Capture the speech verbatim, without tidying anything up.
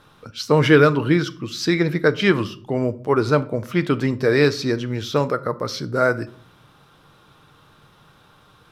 estão gerando riscos significativos, como, por exemplo, conflito de interesse e a diminuição da capacidade